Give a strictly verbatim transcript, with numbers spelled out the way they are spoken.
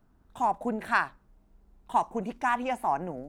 ขอบคุณค่ะขอบคุณที่กล้าที่จะสอนหนู